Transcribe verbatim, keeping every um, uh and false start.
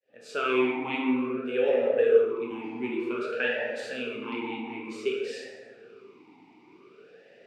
And so when the automobile, you know, really first came on the scene in eighteen eighty-six,